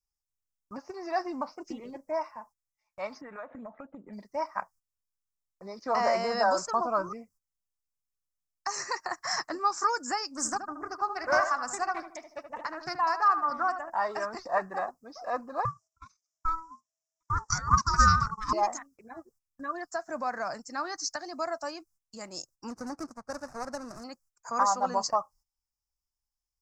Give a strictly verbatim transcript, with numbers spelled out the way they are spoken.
بس انت دلوقتي المفروض تبقي مرتاحة، يعني انت دلوقتي المفروض تبقي مرتاحة ان انت واخدة آه اجازة بص الفترة المفروض دي. المفروض زيك بالظبط، المفروض اكون مرتاحه، بس انا مش انا مش متعوده على الموضوع ده. ايوه مش قادرة مش قادرة يعني. ناوية ناوية تسافري بره؟ انت ناوية تشتغلي بره؟ طيب يعني انت ممكن تفكري في الحوار ده بما انك حوار اه انا الشغل انت. بفكر